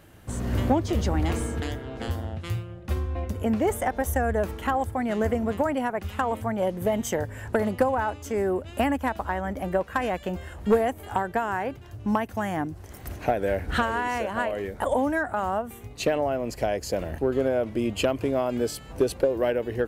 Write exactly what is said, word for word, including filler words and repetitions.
Won't you join us? In this episode of California Living, we're going to have a California adventure. We're going to go out to Anacapa Island and go kayaking with our guide, Mike Lamb. Hi there. Hi. How hi. are you? Owner of Channel Islands Kayak Center. We're going to be jumping on this, this boat right over here